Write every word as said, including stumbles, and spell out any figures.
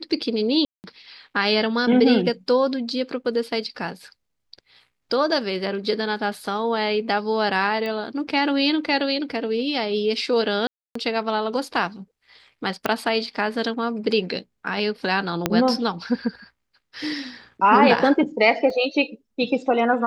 pequenininho, aí era uma briga Uhum. todo dia para poder sair de casa. Toda vez, era o dia da natação, aí dava o horário, ela, não quero ir, não quero ir, não quero ir, aí ia chorando, quando chegava lá, ela gostava. Mas para sair de casa era uma briga. Aí eu falei, ah, não, não aguento isso Não. não, não Ah, é dá. tanto estresse que a gente fica escolhendo as